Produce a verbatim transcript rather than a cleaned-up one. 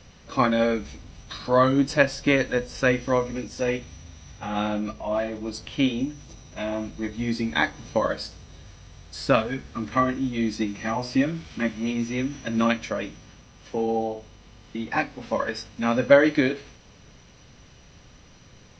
kind of pro test kit, let's say, for argument's sake, um, I was keen um, with using Aquaforest. So I'm currently using calcium, magnesium and nitrate for the Aquaforest. Now they're very good.